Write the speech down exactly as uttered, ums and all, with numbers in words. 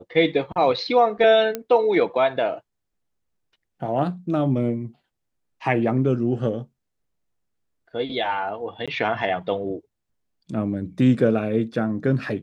可以的话，我希望跟动物有关的。好啊，那我们海洋的如何？可以啊，我很喜欢海洋动物。那我们第一个来讲跟海